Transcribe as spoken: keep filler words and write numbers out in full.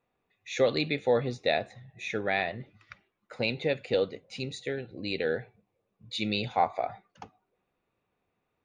Shortly before his death, Sheeran claimed to have killed Teamster leader Jimmy Hoffa.